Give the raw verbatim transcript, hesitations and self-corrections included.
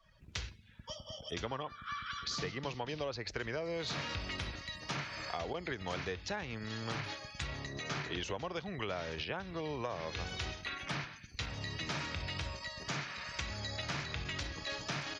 Y cómo no, seguimos moviendo las extremidades a buen ritmo. El de Time y su amor de jungla, Jungle Love.